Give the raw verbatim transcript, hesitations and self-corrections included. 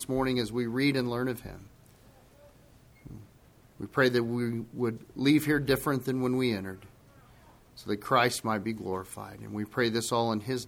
this morning as we read and learn of him. We pray that we would leave here different than when we entered, so that Christ might be glorified. And we pray this all in his